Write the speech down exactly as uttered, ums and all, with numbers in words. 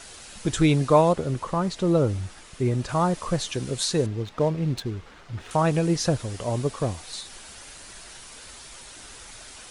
Between God and Christ alone, the entire question of sin was gone into and finally settled on the cross.